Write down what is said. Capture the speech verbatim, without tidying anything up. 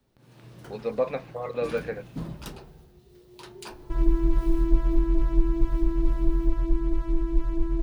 وتظبطنا في الحوار ده وده كده.